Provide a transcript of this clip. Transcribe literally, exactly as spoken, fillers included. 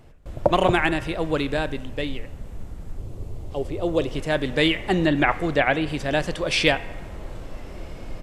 مر معنا في أول باب البيع أو في أول كتاب البيع أن المعقود عليه ثلاثة أشياء: